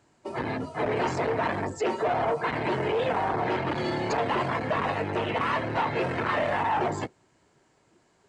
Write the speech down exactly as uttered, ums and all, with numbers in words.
Ríase el básico, el mío, toda la tarde tirando mis manos.